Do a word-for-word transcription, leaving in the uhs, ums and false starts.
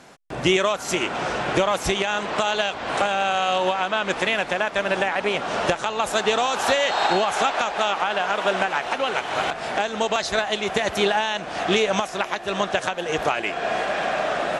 دي روسي دي روسي ينطلق وامام اثنين ثلاثه من اللاعبين، تخلص دي روسي وسقط على ارض الملعب. حلوه اللقطه المباشره اللي تاتي الان لمصلحه المنتخب الايطالي.